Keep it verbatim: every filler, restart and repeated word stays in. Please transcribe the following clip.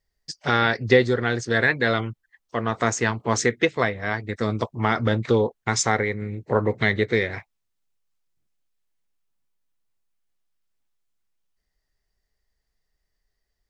uh, jadi jurnalis sebenarnya dalam konotasi yang positif lah ya gitu untuk ma- bantu nasarin produknya gitu ya.